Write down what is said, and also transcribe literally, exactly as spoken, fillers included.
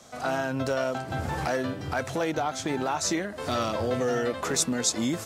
And uh, I, I played actually last year uh, over Christmas Eve.